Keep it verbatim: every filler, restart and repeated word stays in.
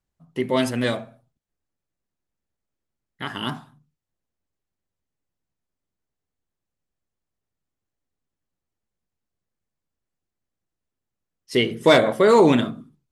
Tipo encendedor. Ajá. Sí, fuego, fuego uno.